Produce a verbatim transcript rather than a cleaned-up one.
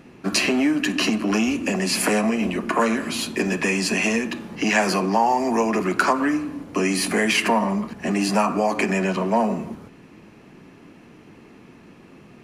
Continue to keep Lee and his family in your prayers in the days ahead. He has a long road of recovery, but he's very strong and he's not walking in it alone.